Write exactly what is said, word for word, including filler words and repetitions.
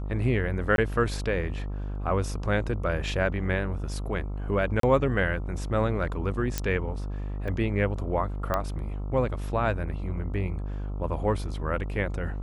And here, in the very first stage, I was supplanted by a shabby man with a squint who had no other merit than smelling like a livery stables and being able to walk across me more like a fly than a human being while the horses were at a canter.